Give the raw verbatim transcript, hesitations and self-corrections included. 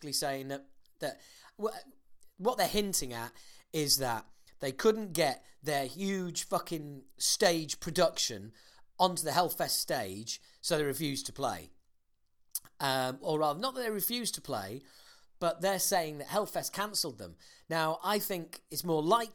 basically saying that, that what they're hinting at is that they couldn't get their huge fucking stage production onto the Hellfest stage, so they refused to play. Um, or rather, not that they refused to play, but they're saying that Hellfest cancelled them. Now, I think it's more likely